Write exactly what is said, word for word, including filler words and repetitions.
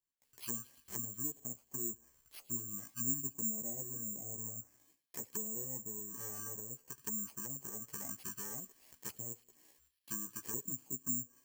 pues en el blog este, sin mundos en horario en el área, pues de área del eh, noroeste peninsular, de ganze ganze Jahr. Das heißt, die Begräbnisstätten